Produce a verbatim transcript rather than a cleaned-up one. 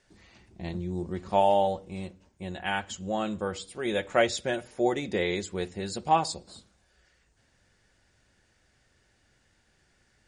And you will recall in, in Acts one, verse three, that Christ spent forty days with his apostles.